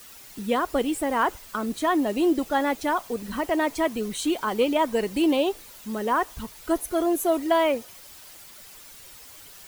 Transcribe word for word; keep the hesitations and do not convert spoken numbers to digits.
या परिसरात आमच्या नवीन दुकानाच्या उद्घाटनाच्या दिवशी आलेल्या गर्दीने मला थक्कच करून सोडलंय.